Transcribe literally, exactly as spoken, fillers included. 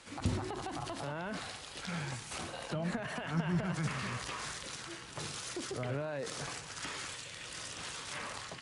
Huh? Don't. Right. Right.